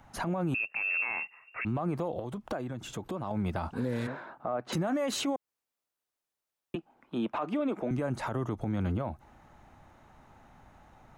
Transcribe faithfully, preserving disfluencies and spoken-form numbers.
상황이 전망이 더 어둡다 이런 지적도 나옵니다. 네. 어, 지난해 시월 이 박 의원이 공개한 자료를 보면은요.